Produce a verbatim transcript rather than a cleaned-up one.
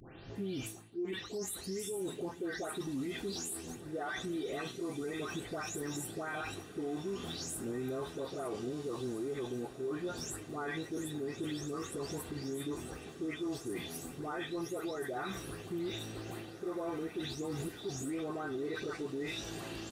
que eles consigam consertar tudo isso, já que é um problema que está sendo para todos, né, e não só para alguns, algum erro, alguma coisa, mas infelizmente eles não estão conseguindo resolver. Mas vamos aguardar que provavelmente eles vão descobrir uma maneira para poder